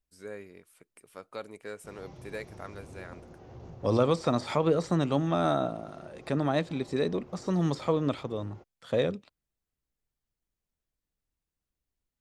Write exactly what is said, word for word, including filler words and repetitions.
ازاي فك... فكرني كده، ثانوي ابتدائي كانت عاملة ازاي عندك؟ والله بص، انا اصحابي اصلا اللي هم كانوا معايا في الابتدائي دول اصلا هم اصحابي من الحضانه، تخيل.